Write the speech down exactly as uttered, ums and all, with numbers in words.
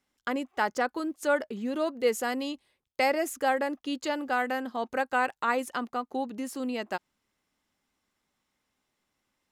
आनी ताच्याकून चड Europe देसांनी terrace garden kitchen garden हो प्रकार आयज आमकां खूब दिसून येता.